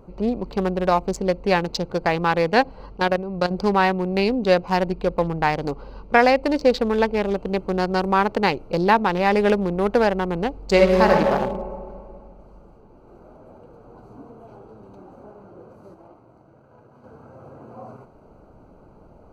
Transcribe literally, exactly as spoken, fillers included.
മുഖ്യമന്ത്രിയുടെ ഓഫീസിലെത്തിയാണ് ചെക്ക് കൈമാറിയത്. നടനും ബന്ധുവുമായ മുന്നയും ജയഭാരതിക്കൊപ്പം ഉണ്ടായിരുന്നു. പ്രളയത്തിന് ശേഷമുള്ള കേരളത്തിന്റെ പുനർനിർമ്മാണത്തിനായി എല്ലാ മലയാളികളും മുന്നോട്ട് വരണമെന്ന് ജയഭാരതി പറഞ്ഞു.